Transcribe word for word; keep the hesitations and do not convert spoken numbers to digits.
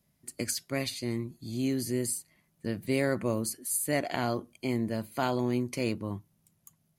Expression uses the variables set out in the following table.